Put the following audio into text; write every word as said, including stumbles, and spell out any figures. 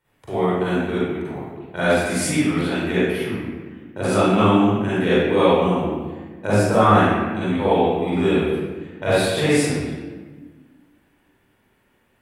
for and good report, as deceivers and yet true, as unknown and yet well known, as dying and behold we live, as chastened